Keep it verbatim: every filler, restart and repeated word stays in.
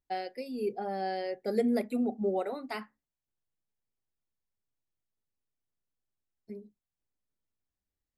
Cái gì ờ, Tờ Linh là chung một mùa đúng không ta? Ừ.